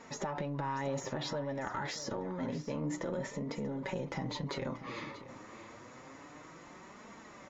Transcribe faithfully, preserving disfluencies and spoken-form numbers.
stopping by, especially when there are so many things to listen to and pay attention to.